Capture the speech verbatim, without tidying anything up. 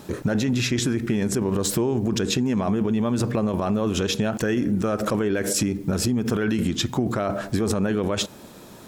Na dzień dzisiejszy tych pieniędzy po prostu w budżecie nie mamy, bo nie mamy zaplanowane od września tej dodatkowej lekcji, nazwijmy to religii, czy kółka związanego właśnie